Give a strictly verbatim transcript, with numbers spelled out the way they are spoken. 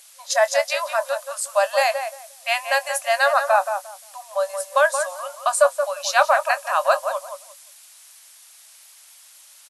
मनशाचे जीव हातूंत घुस्पल्ले तेन्ना दिसलें ना म्हाका तूं मनीसपण सोडून असो पयशा फाटल्यान धांवत म्हूण.